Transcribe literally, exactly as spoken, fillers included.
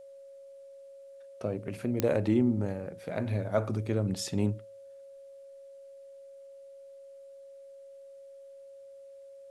طيب الفيلم ده قديم آه، في انهي عقد كده من السنين؟